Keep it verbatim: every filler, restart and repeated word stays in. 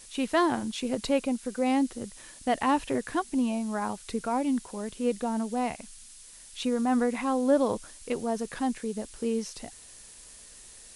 She found she had taken for granted that after accompanying Ralph to Gardencourt he had gone away. She remembered how little it was a country that pleased him.